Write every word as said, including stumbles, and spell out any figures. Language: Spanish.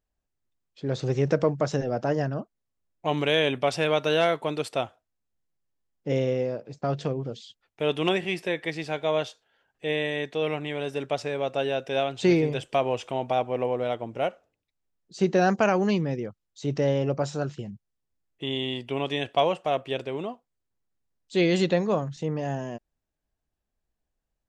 Lo suficiente para un pase de batalla, ¿no? Hombre, el pase de batalla, ¿cuánto está? Eh, está a ocho euros. Pero tú no dijiste que si sacabas eh, todos los niveles del pase de batalla te daban Sí, suficientes pavos como para poderlo volver a comprar. sí te dan para uno y medio, si te lo pasas al cien. ¿Y tú no tienes pavos para pillarte uno? Sí, sí tengo. Sí me...